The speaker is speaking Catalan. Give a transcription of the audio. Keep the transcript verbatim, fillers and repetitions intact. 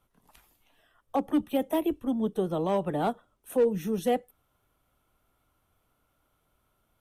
El propietari promotor de l'obra fou Josep